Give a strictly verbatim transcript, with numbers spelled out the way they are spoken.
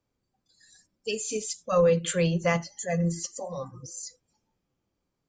This is poetry that transforms.